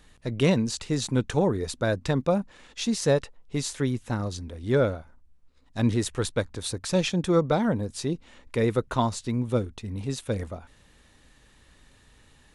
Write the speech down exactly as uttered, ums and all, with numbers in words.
Against his notorious bad temper, she set his three thousand a year, and his prospective succession to a baronetcy gave a casting vote in his favour.